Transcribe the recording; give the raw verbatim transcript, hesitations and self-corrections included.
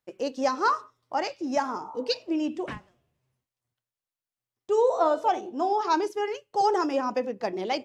एक यहाँ और एक यहाँ. Okay, we need to add to, sorry no hemisphere नहीं, कोन हमें यहाँ पे फिट करने. लाइक